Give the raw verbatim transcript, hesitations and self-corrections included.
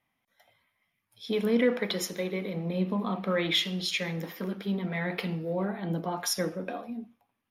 He later participated in naval operations during the Philippine-American War and the Boxer Rebellion.